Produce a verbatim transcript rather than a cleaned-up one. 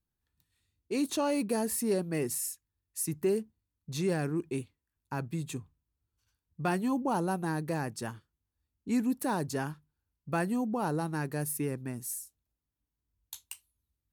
Ị chọọ ịga C M S site G R A Abidjan, banye ụgbọala na-aga Ajah. I rute Ajah, banye ụgbọala na-aga C M S.